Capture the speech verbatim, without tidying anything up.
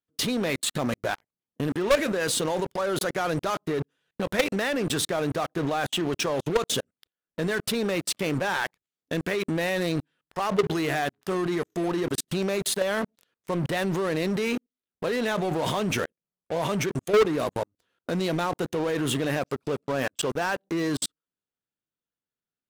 teammates coming back. And if you look at this and all the players that got inducted, you know, Peyton Manning just got inducted last year with Charles Woodson, and their teammates came back, and Peyton Manning probably had thirty or forty of his teammates there from Denver and Indy, but he didn't have over one hundred or one hundred forty of them, and the amount that the Raiders are going to have for Cliff Branch. So that is